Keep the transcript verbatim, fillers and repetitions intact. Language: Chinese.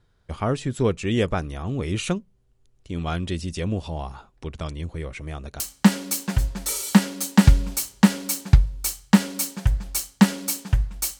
女孩去做职业伴娘为生。听完这期节目后啊，不知道您会有什么样的感觉？